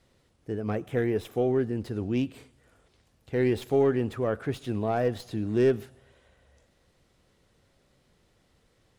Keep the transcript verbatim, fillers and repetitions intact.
that it might carry us forward into the week, carry us forward into our Christian lives to live